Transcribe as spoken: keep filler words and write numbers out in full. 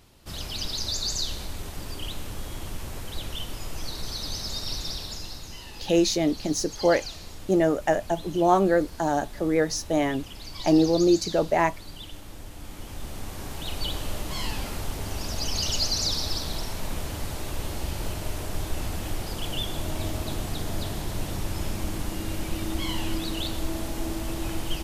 Can support, you know, a, a longer uh, career span, and you will need to go back.